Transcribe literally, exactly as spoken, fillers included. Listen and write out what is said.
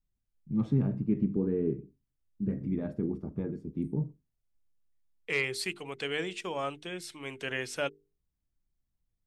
No sé a ti qué tipo de, de actividades te gusta hacer de este tipo. Eh, sí, como te había dicho antes, me interesa